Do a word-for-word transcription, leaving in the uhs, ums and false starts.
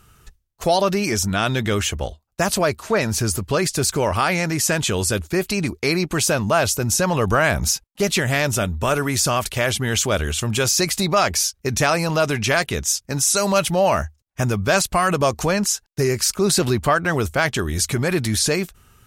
Quality is non-negotiable. That's why Quince is the place to score high-end essentials at fifty to eighty percent less than similar brands. Get your hands on buttery soft cashmere sweaters from just sixty bucks, Italian leather jackets, and so much more. And the best part about Quince, they exclusively partner with factories committed to safe,